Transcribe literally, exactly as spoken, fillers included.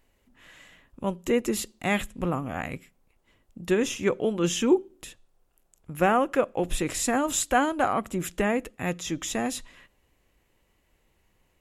Want dit is echt belangrijk. Dus je onderzoekt welke op zichzelf staande activiteit het succes